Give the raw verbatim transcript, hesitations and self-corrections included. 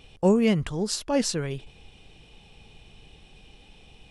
Oriental Spicery.